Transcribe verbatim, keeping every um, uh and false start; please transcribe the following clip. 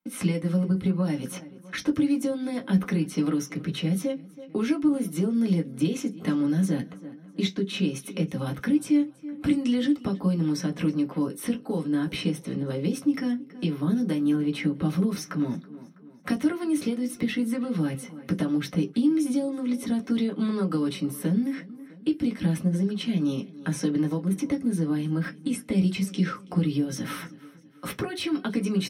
Следовало бы прибавить, что приведенное открытие в русской печати уже было сделано лет десять тому назад, и что честь этого открытия принадлежит покойному сотруднику церковно-общественного вестника Ивану Даниловичу Павловскому, которого не следует спешить забывать, потому что им сделано в литературе много очень ценных и прекрасных замечаний, особенно в области так называемых исторических курьезов. Впрочем, академический